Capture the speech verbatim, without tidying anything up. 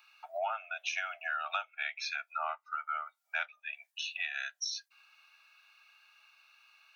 won the Junior Olympics if not for those meddling kids.